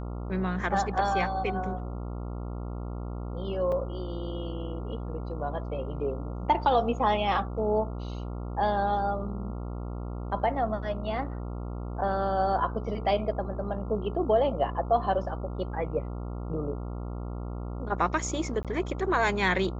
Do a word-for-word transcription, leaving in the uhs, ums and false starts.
Memang harus dipersiapin tuh. Heeh. Yoi, ih lucu banget deh idenya. Entar kalau misalnya aku, mmm, apa namanya, eee, aku ceritain ke temen-temenku gitu boleh nggak? Atau harus aku keep aja dulu? Nggak apa-apa sih, sebetulnya kita malah nyari